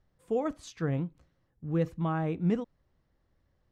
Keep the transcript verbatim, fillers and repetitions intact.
fourth string with my middle